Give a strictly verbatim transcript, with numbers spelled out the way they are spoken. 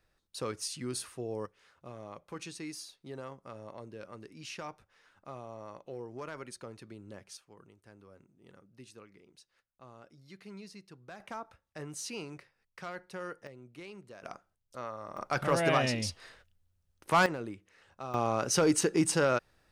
So it's used for uh, purchases, you know, uh, on the on the eShop uh, or whatever is going to be next for Nintendo and, you know, digital games. Uh, you can use it to back up and sync character and game data uh, across Hooray. devices. Finally, uh, so it's a, it's a